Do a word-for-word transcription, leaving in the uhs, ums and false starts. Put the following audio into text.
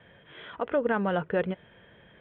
A programmal a környezet